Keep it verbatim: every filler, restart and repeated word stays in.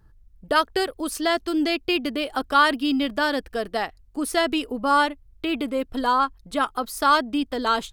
Doctor उसलै तुं'दे ढिड्ड दे अकार गी निर्धारत करदा ऐ, कुसै बी उभार, ढिड्ड दे फलाऽ जां अवसाद दी तलाश च।